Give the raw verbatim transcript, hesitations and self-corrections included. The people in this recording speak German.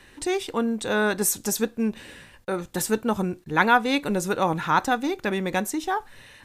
Und äh, das, das, wird ein, äh, das wird noch ein langer Weg und das wird auch ein harter Weg, da bin ich mir ganz sicher.